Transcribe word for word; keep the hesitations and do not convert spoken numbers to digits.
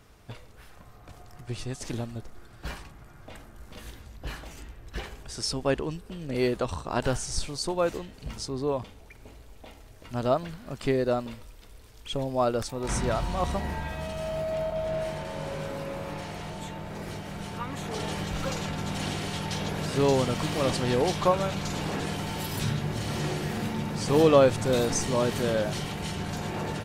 Wo bin ich jetzt gelandet? Ist es so weit unten? Nee, doch. Ah, das ist schon so weit unten. So, so. Na dann. Okay, dann schauen wir mal, dass wir das hier anmachen. So, dann gucken wir, dass wir hier hochkommen. So läuft es, Leute.